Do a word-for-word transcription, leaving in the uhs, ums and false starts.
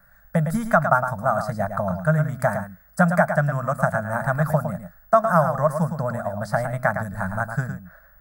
เป็นที่กำบังของเหล่าอาชญากรก็เลยมีการจำกัดจำนวนรถสาธารณะทำให้คนเนี่ยต้องเอารถส่วนตัวเนี่ยออกมาใช้ในการเดินทางมากขึ้น